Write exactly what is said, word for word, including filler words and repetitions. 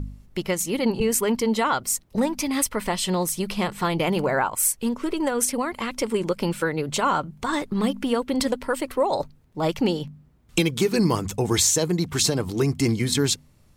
Because you didn't use LinkedIn Jobs. LinkedIn has professionals you can't find anywhere else, including those who aren't actively looking for a new job, but might be open to the perfect role, like me. In a given month, over seventy percent of LinkedIn users